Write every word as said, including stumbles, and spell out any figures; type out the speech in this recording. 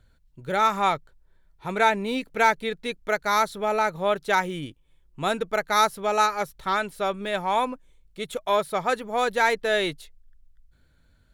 ग्राहकः "हमरा नीक प्राकृतिक प्रकाशवला घर चाही, मन्द प्रकाशवला स्थान सभमे हम किछु असहज भऽ जाइत अछि।"